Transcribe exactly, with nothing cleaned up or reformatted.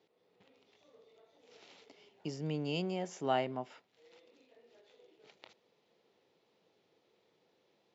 изменение слаймов